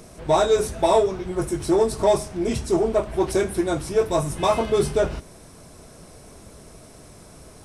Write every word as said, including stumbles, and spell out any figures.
weil es Bau- und Investitionskosten nicht zu hundert Prozent finanziert, was es machen müsste.